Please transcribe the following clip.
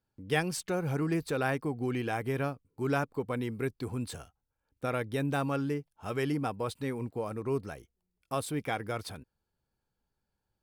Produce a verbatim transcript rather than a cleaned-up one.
ग्याङ्स्टरहरूले चलाएको गोली लागेर गुलाबको पनि मृत्यु हुन्छ, तर गेन्दामलले हवेलीमा बस्ने उनको अनुरोधलाई अस्वीकार गर्छन्।